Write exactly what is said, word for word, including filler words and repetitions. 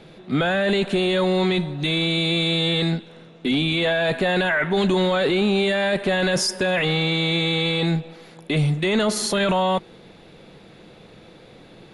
مالك يوم الدين إياك نعبد وإياك نستعين اهدنا الصراط